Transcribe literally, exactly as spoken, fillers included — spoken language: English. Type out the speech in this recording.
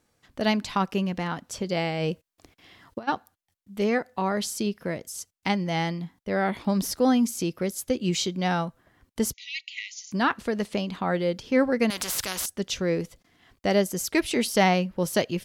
that I'm talking about today? Well, there are secrets, and then there are homeschooling secrets that you should know. This podcast is not for the faint-hearted. Here we're going to discuss the truth that, as the scriptures say, will set you